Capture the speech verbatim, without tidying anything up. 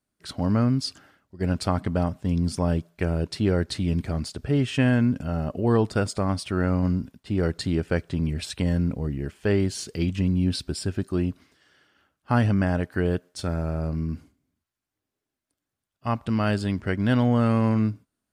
hormones. We're going to talk about things like uh, T R T and constipation, uh, oral testosterone, T R T affecting your skin or your face, aging you specifically, high hematocrit, um, optimizing pregnenolone,